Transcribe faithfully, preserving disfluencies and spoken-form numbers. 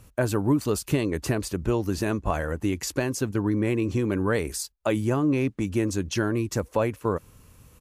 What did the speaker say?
As a ruthless king attempts to build his empire at the expense of the remaining human race, a young ape begins a journey to fight for